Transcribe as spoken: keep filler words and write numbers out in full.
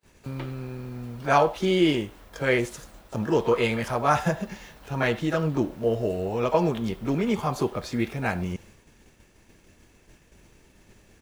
อืม แล้วพี่เคย ส สำรวจตัวเองไหมครับว่า ทำไมพี่ต้องดุ โมโห แล้วก็หงุดหงิด ดูไม่มีความสุขกับชีวิตขนาดนี้?